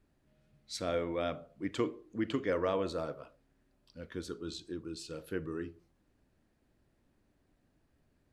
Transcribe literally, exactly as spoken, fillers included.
So uh, we took we took our rowers over because uh, it was it was uh, February.